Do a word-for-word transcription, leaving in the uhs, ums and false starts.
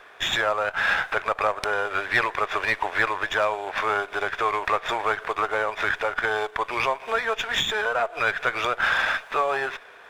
ale tak naprawdę wielu pracowników, wielu wydziałów, dyrektorów placówek podlegających tak pod urząd, no i oczywiście radnych, także to jest